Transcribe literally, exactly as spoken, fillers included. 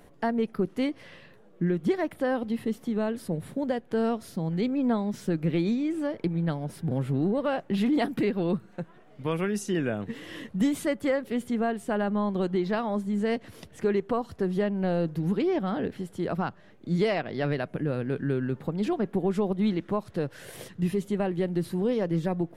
À mes côtés, le directeur du festival, son fondateur, son éminence grise. Éminence, bonjour. Julien Perrault. Bonjour Lucille. dix-septième festival Salamandre déjà, on se disait, parce que les portes viennent d'ouvrir, hein, le festival. Enfin, hier, il y avait la, le, le, le premier jour, mais pour aujourd'hui, les portes du festival viennent de s'ouvrir. Il y a déjà beaucoup